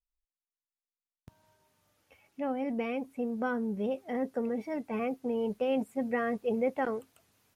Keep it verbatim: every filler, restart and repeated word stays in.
Royal Bank Zimbabwe, a commercial bank, maintains a branch in the town.